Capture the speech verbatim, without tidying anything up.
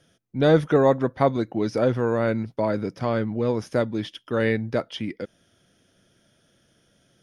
Novgorod Republic was overrun by the time well-established Grand Duchy of